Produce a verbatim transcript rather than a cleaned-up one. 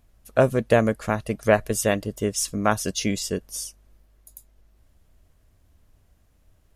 Other Democratic representatives from Massachusetts.